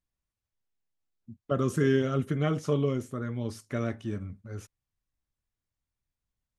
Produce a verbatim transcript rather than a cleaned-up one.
Pero sí, al final solo estaremos cada quien.